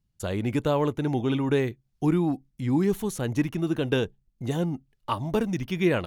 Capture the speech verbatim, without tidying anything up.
സൈനികത്താവളത്തിന് മുകളിലൂടെ ഒരു U. F. O സഞ്ചരിക്കുന്നത് കണ്ട് ഞാൻ അമ്പരന്നിരിക്കുകയാണ്.